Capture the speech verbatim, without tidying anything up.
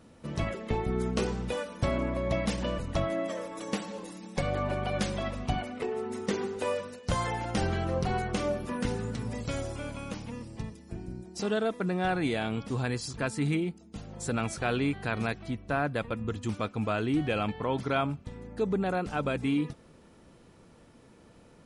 Saudara pendengar yang Tuhan Yesus kasihi, senang sekali karena kita dapat berjumpa kembali dalam program Kebenaran Abadi